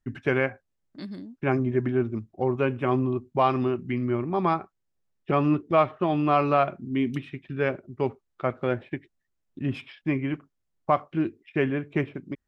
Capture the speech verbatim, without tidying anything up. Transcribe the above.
Jüpiter'e Hı hı. falan gidebilirdim. Orada canlılık var mı bilmiyorum ama canlılık varsa onlarla bir, bir şekilde dostluk, arkadaşlık ilişkisine girip farklı şeyleri keşfetmek